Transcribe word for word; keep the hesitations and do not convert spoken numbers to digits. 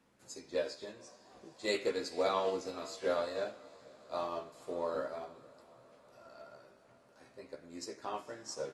suggestions. Jacob as well was in Australia um, for, um, uh, I think, a music conference, a